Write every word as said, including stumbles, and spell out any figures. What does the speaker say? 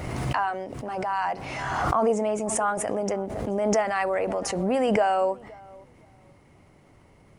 Um, my God, all these amazing songs that Linda, Linda and I were able to really go